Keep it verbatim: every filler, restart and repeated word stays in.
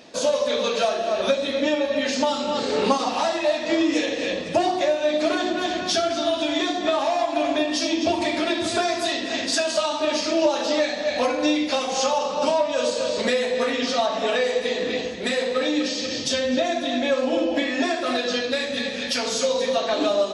Zoti Hoxhaj, dhe t'i merret pishman, ma hajre e krije, buk edhe kryp, qërë do të jetë me hangër me qi buk e kryp speci, se sa me shua që për një kafshat gojës me prish ahiretin, me prish gjennetin, me hupi letën e gjennetin që Zoti ta ka